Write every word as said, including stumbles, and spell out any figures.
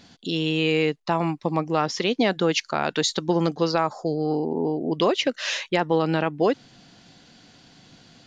и там помогла средняя дочка, то есть это было на глазах у, у дочек, я была на работе.